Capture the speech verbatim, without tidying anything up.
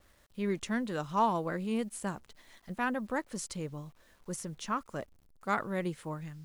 He returned to the hall where he had supped, and found a breakfast table with some chocolate got ready for him.